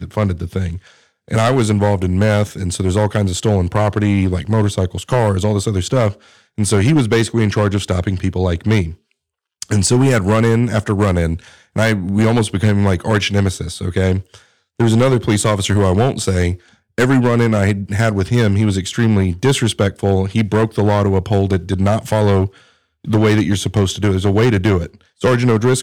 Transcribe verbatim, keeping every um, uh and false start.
that funded the thing. And I was involved in meth, and so there's all kinds of stolen property, like motorcycles, cars, all this other stuff. And so he was basically in charge of stopping people like me. And so we had run-in after run-in, and I we almost became like arch nemesis, okay? There was another police officer who I won't say. Every run-in I had had with him, he was extremely disrespectful. He broke the law to uphold it, did not follow the way that you're supposed to do it. There's a way to do it. Sergeant O'Driscoll